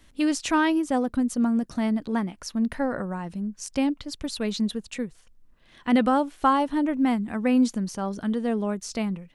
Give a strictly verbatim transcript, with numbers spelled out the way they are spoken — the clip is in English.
He was trying his eloquence among the clan at Lennox when Kerr, arriving, stamped his persuasions with truth, and above five hundred men arranged themselves under their lord's standard.